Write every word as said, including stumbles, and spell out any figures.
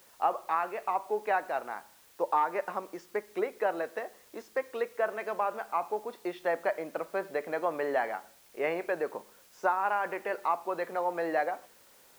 अब आगे आपको क्या करना है, तो आगे हम इस पे क्लिक कर लेते हैं। इस पे क्लिक करने के बाद में आपको कुछ इस टाइप का इंटरफेस देखने को मिल जाएगा। यहीं पे देखो सारा डिटेल आपको देखने को मिल जाएगा।